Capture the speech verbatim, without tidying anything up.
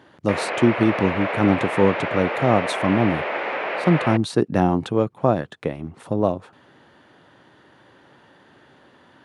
Thus, two people who cannot afford to play cards for money sometimes sit down to a quiet game for love.